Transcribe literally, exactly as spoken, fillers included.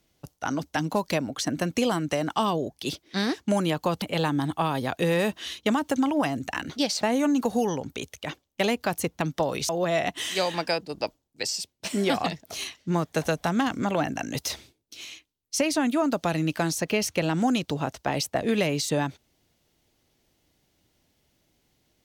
ottanut tämän kokemuksen, tämän tilanteen auki. Mm. Mun ja kotelämän A ja Ö. Ja mä ajattelin, että mä luen tämän. Yes. Tämä ei ole niin kuin hullun pitkä. Ja leikkaat sitten pois. Ue. Joo, mä käyn tuota vessassa. Joo, mutta tota, mä, mä luen tämän nyt. Seisoin juontoparini kanssa keskellä monituhatpäistä yleisöä.